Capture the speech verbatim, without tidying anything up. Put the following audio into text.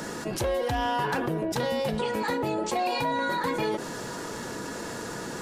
amince ya amince kin amince ya amince